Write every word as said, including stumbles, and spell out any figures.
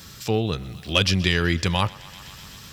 full and legendary democracy.